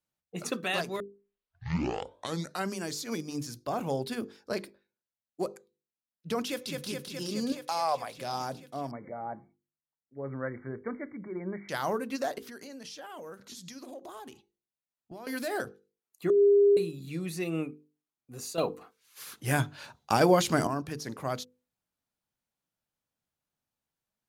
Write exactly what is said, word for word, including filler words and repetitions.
It's a bad like, word. I, I mean, I assume he means his butthole too. Like, what? Don't you have to get in? Oh my god! Oh my god! Wasn't ready for this. Don't you have to get in the shower to do that? If you're in the shower, just do the whole body while you're there. You're using the soap. Yeah, I wash my armpits and crotch.